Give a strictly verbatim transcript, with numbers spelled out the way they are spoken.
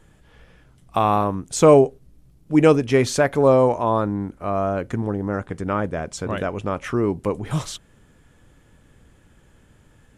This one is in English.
Um, so we know that Jay Sekulow on uh, Good Morning America denied that, said right. that that was not true. But we also